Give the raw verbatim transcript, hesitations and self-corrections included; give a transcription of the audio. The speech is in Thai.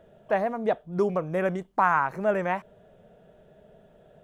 แต่ให้มันแบบดูแบบเนรมิตป่าขึ้นมาเลยไหม